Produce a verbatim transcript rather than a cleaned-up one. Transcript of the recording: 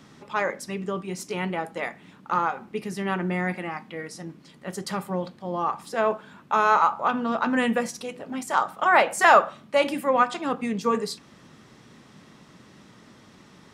Pirates, maybe there'll be a standout there uh, because they're not American actors, and that's a tough role to pull off. So uh, I'm gonna, I'm gonna investigate that myself. All right, so thank you for watching. I hope you enjoyed this.